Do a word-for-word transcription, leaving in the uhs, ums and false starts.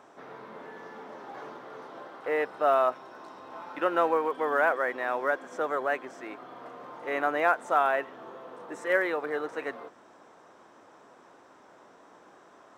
If uh, you don't know where, where we're at right now, we're at the Silver Legacy. And on the outside, this area over here looks like a